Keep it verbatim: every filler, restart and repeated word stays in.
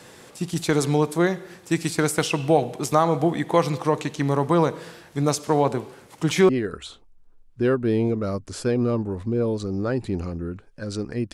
Тільки через молитви, тільки через те, що Бог з нами був, і кожен крок, який ми робили, Він нас проводив. Включили... There being about the same number of mills in nineteen hundred as in eighteen